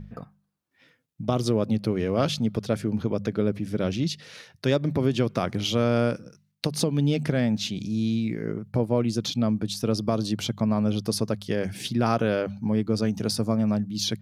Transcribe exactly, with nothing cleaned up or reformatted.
Bardzo ładnie to ujęłaś, nie potrafiłbym chyba tego lepiej wyrazić. To ja bym powiedział tak, że to, co mnie kręci i powoli zaczynam być coraz bardziej przekonany, że to są takie filary mojego zainteresowania na najbliższe